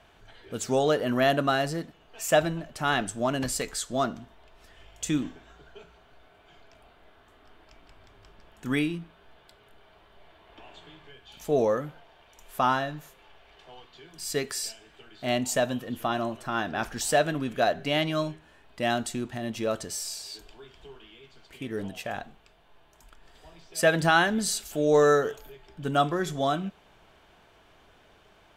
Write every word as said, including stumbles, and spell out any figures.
Let's roll it and randomize it seven times. One and a six. One, two, three, four, five, six, and seventh and final time. After seven, we've got Daniel down to Panagiotis. Peter in the chat. Seven times for the numbers. One,